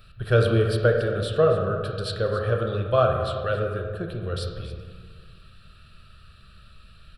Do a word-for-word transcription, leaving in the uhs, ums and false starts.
because we expect an astronomer to discover heavenly bodies rather than cooking recipes.